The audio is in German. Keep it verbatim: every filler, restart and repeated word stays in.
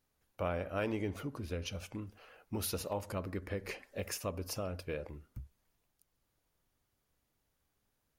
Bei einigen Fluggesellschaften muss das Aufgabegepäck extra bezahlt werden.